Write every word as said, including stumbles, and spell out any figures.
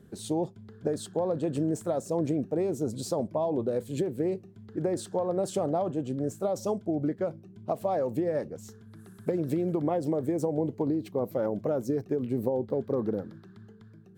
professor da Escola de Administração de Empresas de São Paulo, da F G V, e da Escola Nacional de Administração Pública, Rafael Viegas. Bem-vindo mais uma vez ao Mundo Político, Rafael. Um prazer tê-lo de volta ao programa.